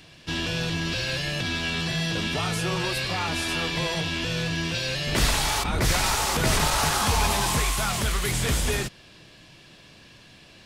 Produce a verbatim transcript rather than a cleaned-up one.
Impossible's possible. I got the living in a safe house never existed.